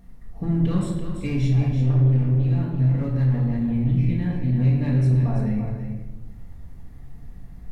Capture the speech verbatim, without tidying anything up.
Juntos, ella y su amiga derrotan al alienígena y vengan a su padre.